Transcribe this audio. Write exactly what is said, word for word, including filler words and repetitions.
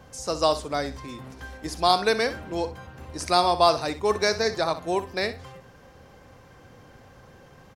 सज़ा सुनाई थी। इस मामले में वो इस्लामाबाद हाई कोर्ट गए थे, जहां कोर्ट ने